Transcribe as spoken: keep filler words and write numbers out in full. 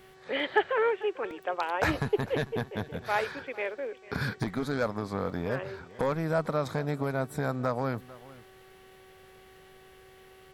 Όχι πολύ, τα βάει. Bai, ikusi behar dut. Ikusi behar duzu hori, eh? Hori da transgenikoen atzean dagoen